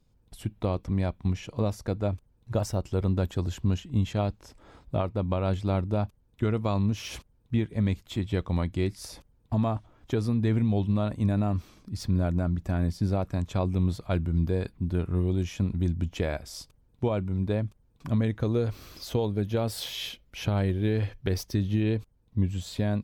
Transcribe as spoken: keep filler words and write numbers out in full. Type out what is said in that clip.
süt dağıtımı yapmış, Alaska'da gaz hatlarında çalışmış, inşaatlarda, barajlarda görev almış bir emekçi Giacomo Gates. Ama cazın devrim olduğuna inanan isimlerden bir tanesi. Zaten çaldığımız albümde The Revolution Will Be Jazz. Bu albümde Amerikalı soul ve caz şairi, besteci, müzisyen